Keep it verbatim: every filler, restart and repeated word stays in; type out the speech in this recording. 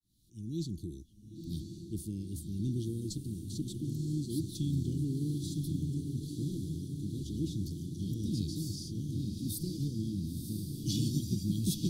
Amazing cool. Yeah. If, uh, if my numbers are right, something like six screens, eighteen doubles, something like that. Incredible. Congratulations on that. Oh, thanks. Yes, yes. Yeah. You stayed here long enough. Uh, recognition.